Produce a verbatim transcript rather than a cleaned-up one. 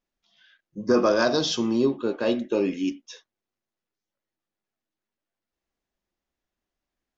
De vegades somio que caic del llit.